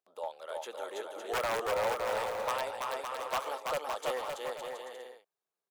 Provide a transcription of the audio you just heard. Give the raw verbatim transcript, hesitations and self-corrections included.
दोंगराचे धडेर उबो रावलो पांय पांय कापाक लागतात म्हाजे.